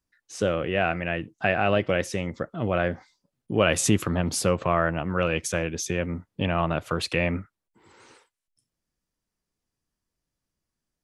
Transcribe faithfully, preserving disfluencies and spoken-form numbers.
So yeah, I mean, I, I, I like what I seeing for what I, what I see from him so far. And I'm really excited to see him, you know, on that first game.